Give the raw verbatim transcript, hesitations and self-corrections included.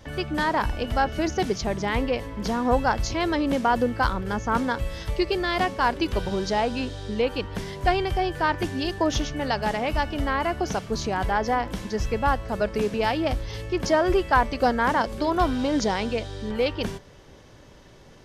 कार्तिक नायरा एक बार फिर से बिछड़ जाएंगे, जहां होगा छह महीने बाद उनका आमना सामना, क्योंकि नायरा कार्तिक को भूल जाएगी। लेकिन कहीं न कहीं कार्तिक ये कोशिश में लगा रहेगा कि नायरा को सब कुछ याद आ जाए। जिसके बाद खबर तो ये भी आई है कि जल्द ही कार्तिक और नायरा दोनों मिल जाएंगे। लेकिन